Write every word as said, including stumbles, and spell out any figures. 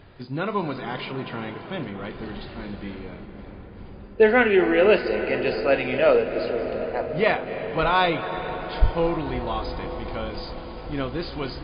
Because none of them was actually trying to offend me, right? They were just trying to be... Uh... They're trying to be realistic and just letting you know that this was going to happen. Yeah, but I totally lost it because, you know, this was...